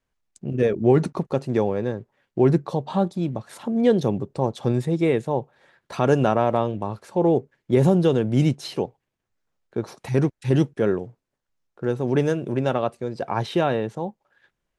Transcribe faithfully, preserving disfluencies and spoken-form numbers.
근데 월드컵 같은 경우에는 월드컵 하기 막 삼 년 전부터 전 세계에서 다른 나라랑 막 서로 예선전을 미리 치러. 그 국- 대륙 대륙별로. 그래서 우리는 우리나라 같은 경우는 이제 아시아에서